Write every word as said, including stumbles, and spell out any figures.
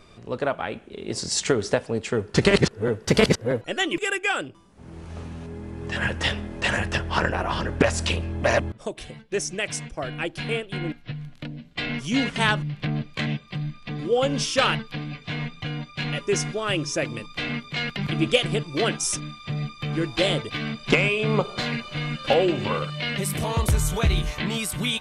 Look it up. I. It's, it's true. It's definitely true. And then you get a gun. ten out of ten. ten out of ten. one hundred out of one hundred. Best game. Okay, this next part, I can't even... You have one shot at this flying segment. If you get hit once, you're dead. Game over. His palms are sweaty, knees weak.